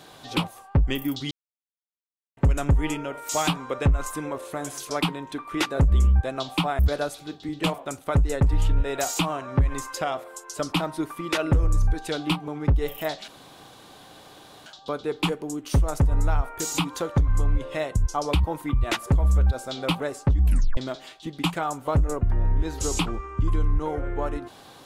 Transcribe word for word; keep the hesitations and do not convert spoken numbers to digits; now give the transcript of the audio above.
Maybe we when I'm really not fine, but then I see my friends struggling to quit that thing, then I'm fine. Better slip it off than fight the addiction later on when it's tough. Sometimes we feel alone, especially when we get hurt. But they're people we trust and love, people we talk to when we had our confidence, comfort us and the rest. You can you become vulnerable, miserable, you don't know what it